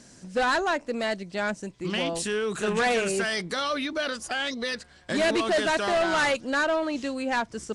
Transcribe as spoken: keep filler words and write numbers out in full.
The, I like the Magic Johnson theme. Me too, because you're going to say, go, you better sing, bitch. And yeah, because I feel out. like not only do we have to support